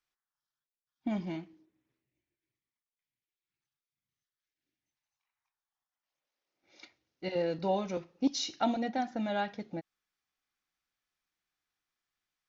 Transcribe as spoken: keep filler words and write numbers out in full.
Hı hı. Ee, doğru. Hiç ama nedense merak etmedim.